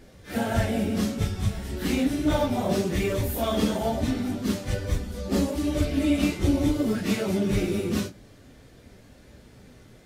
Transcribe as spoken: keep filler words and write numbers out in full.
Khiến nó màu điều phong hồn